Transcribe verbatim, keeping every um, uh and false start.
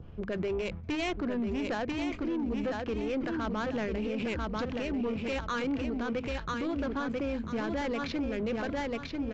कर देंगे। पीए कुरंजीज़ाद तीसरी मुद्दत के लिए इंतखाबात लड़ रहे हैं, जबकि मुल्क के आइन के मुताबिक दो दफा से ज्यादा इलेक्शन लड़ने पर इलेक्शन